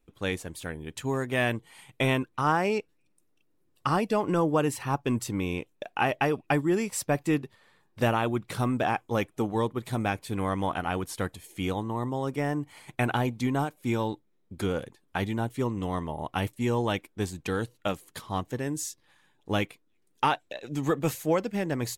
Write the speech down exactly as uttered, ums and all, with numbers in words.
the place. I'm starting to tour again. And I I don't know what has happened to me. I, I, I really expected that I would come back, like the world would come back to normal and I would start to feel normal again. And I do not feel good. I do not feel normal. I feel like this dearth of confidence. Like I, before the pandemic